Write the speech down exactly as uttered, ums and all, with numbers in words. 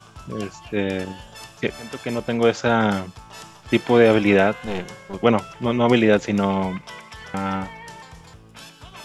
Este, siento que no tengo ese tipo de habilidad, de, bueno, no, no habilidad, sino uh,